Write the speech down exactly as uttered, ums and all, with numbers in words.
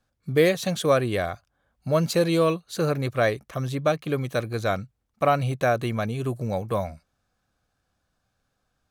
बे सेंक्सुवारिआ मन्चेरियल सोहोरनिफ्राय थामजिबा किल'मिटार गोजान प्राणहिता दैमानि रुगुंआव दं।